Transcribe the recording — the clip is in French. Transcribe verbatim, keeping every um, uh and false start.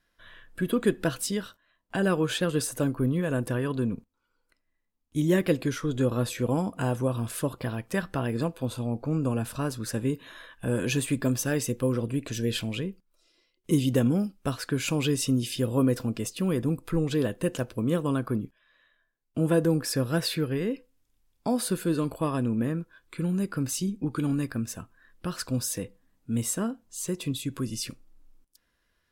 plutôt que de partir à la recherche de cet inconnu à l'intérieur de nous. Il y a quelque chose de rassurant à avoir un fort caractère, par exemple, on se rend compte dans la phrase, vous savez, euh, « je suis comme ça et c'est pas aujourd'hui que je vais changer ». Évidemment, parce que changer signifie remettre en question et donc plonger la tête la première dans l'inconnu. On va donc se rassurer en se faisant croire à nous-mêmes que l'on est comme ci ou que l'on est comme ça, parce qu'on sait. Mais ça, c'est une supposition.